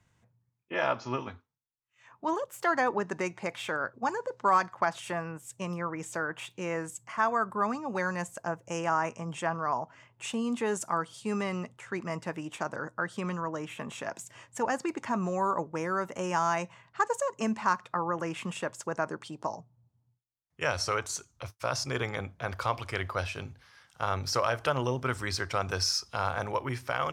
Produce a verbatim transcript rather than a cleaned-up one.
Yeah, absolutely. Well, let's start out with the big picture. One of the broad questions in your research is how our growing awareness of A I in general changes our human treatment of each other, our human relationships. So as we become more aware of A I, how does that impact our relationships with other people? Yeah, so it's a fascinating and, and complicated question. Um, so I've done a little bit of research on this, uh, and what we found